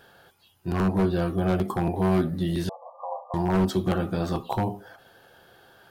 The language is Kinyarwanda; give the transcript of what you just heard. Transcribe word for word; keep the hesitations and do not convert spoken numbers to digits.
Nubwo byagorana ariko ngo byiza hakabaho umunsi ugaragaza ko